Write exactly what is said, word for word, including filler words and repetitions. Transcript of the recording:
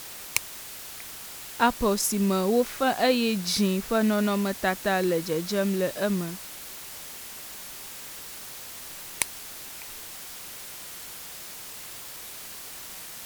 Apel si me wofe eye dzĩ ƒe nɔnɔmetata le dzedzem le eme.